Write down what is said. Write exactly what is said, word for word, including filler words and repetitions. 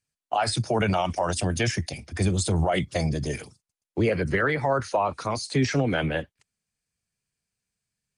I supported nonpartisan redistricting because it was the right thing to do. We have a very hard-fought constitutional amendment